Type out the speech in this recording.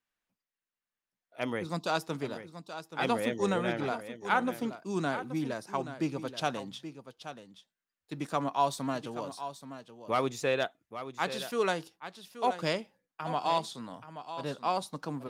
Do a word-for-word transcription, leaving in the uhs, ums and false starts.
Emery. He's gone to Aston Villa. He's gone to Aston Villa. I don't Emery, think Unai realized. I don't think Unai realized how big of a challenge, big of a challenge, to become an Arsenal manager was. Why would you say that? Why would you? I just feel like I just feel okay. I'm an Arsenal. I'm an Arsenal. But then Arsenal come with